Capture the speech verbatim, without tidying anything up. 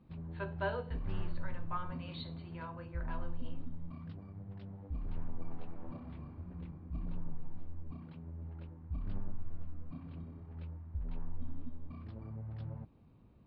For both of these are an abomination to Yahweh your Elohim.